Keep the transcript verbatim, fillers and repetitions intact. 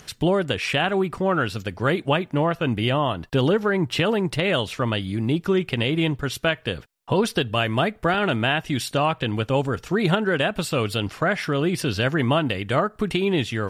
explored the shadowy corners of the Great White North and beyond, delivering chilling tales from a uniquely Canadian perspective. Hosted by Mike Brown and Matthew Stockton with over three hundred episodes and fresh releases every Monday, Dark Poutine is your